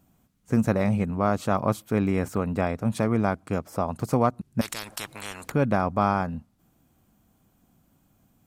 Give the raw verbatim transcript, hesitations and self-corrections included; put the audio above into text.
ซึ่งแสดงเห็นว่าชาวออสเตรเลียส่วนใหญ่ต้องใช้เวลาเกือบสองทศวรรษในการเก็บเงินเพื่อดาวน์บ้าน